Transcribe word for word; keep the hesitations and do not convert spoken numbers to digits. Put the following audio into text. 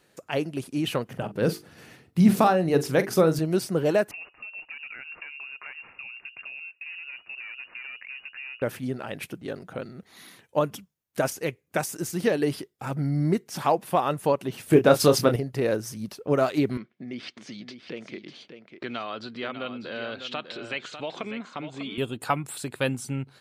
eigentlich eh schon knapp ist. Die fallen jetzt weg, sondern sie müssen relativ einstudieren können. Und das, das ist sicherlich mit hauptverantwortlich für das, was man hinterher sieht oder eben nicht sieht, denke ich. Genau, also die haben dann äh, statt sechs Wochen haben sie ihre Kampfsequenzen